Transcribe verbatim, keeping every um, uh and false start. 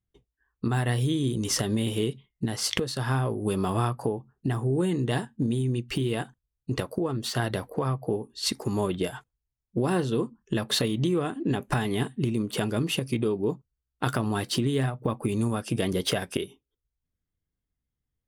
Mara hii nisamehe na sitosahau wema wako, na huenda mimi pia nitakuwa msaada kwako siku moja. Wazo la kusaidiwa na panya lilimchangamsha kidogo, akamwachilia kwa kuinua kiganja chake.